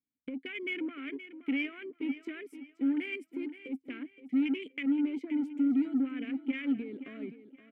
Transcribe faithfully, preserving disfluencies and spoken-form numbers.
एकर निर्माण crayon pictures Pune स्थित एकटा थ्री डी एनिमेशन स्टूडियो द्वारा कयल गेल अछि।